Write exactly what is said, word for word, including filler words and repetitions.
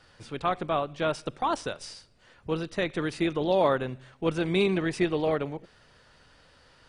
So we talked about just the process. What does it take to receive the Lord, and what does it mean to receive the Lord? And